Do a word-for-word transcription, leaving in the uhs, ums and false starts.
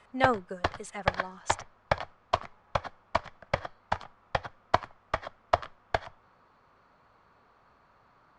No good is ever lost.